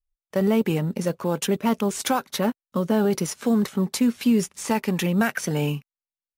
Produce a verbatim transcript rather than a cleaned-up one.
The labium is a quadrupedal structure, although it is formed from two fused secondary maxillae.